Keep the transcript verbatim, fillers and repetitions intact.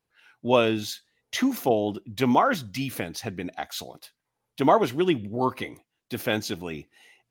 was twofold. DeMar's defense had been excellent. DeMar was really working defensively.